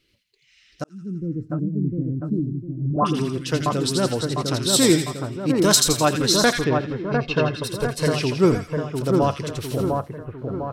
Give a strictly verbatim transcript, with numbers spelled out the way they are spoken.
Will return to those levels anytime soon, it does provide perspective in terms of the potential room for the market to perform.